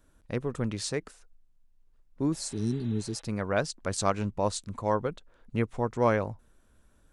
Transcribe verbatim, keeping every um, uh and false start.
April twenty-sixth. Booth slain in resisting arrest by Sergeant Boston Corbett near Port Royal.